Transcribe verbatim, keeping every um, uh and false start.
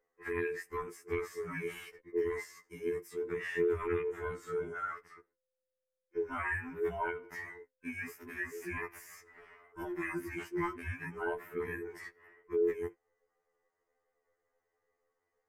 Hilft uns das nicht, was ihr zu beschwören versucht. Mein Wort ist Gesetz, und wer sich dagegen auflehnt, wird